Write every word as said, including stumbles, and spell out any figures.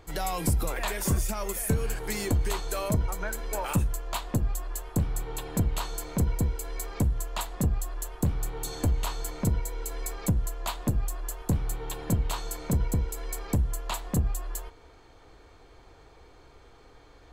dogs go. I guess it's how it feel to be a big dog. I'm at the ball.